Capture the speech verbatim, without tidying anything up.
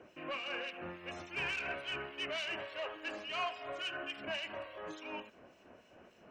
Es flirrt in die Welt, es jauchzt in die Knecht, so